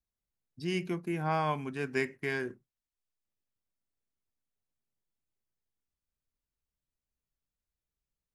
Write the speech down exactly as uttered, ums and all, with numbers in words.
जी, क्योंकि हाँ मुझे देख के।